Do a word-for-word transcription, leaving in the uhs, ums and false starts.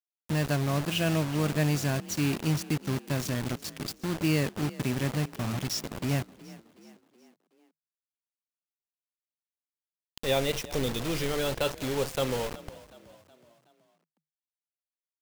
nedavno održanog u organizaciji Instituta za evropske studije u Privrednoj komori Srbije. Ja neću puno da dužim, imam jedan kratki uvod samo